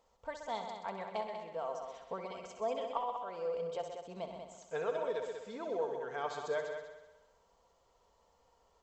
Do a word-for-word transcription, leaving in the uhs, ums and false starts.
percent on your energy bills. We're going to explain it all for you in just a few minutes. And another way to feel warm in your house is to actually